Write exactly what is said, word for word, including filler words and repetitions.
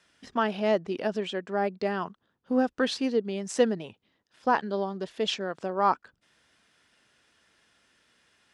With my head, the others are dragged down, who have preceded me in simony, flattened along the fissure of the rock.